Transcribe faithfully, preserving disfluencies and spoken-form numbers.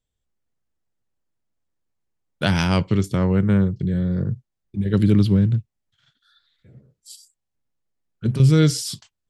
Ah, pero estaba buena, tenía, tenía capítulos buenos. Entonces,